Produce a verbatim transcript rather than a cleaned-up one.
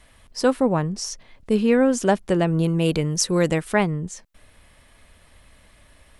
So for once, the heroes left the Lemnian maidens who were their friends.